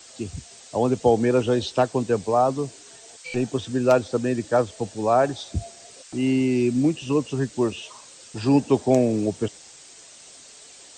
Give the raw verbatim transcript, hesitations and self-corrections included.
onde Palmeira já está contemplado, tem possibilidades também de casas populares e muitos outros recursos, junto com o pessoal